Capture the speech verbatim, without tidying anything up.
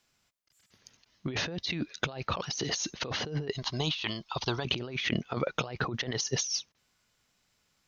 Refer to glycolysis for further information of the regulation of glycogenesis.